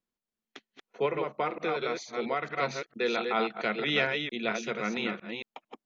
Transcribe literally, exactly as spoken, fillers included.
Forma parte de las comarcas de la Alcarria y la Serranía.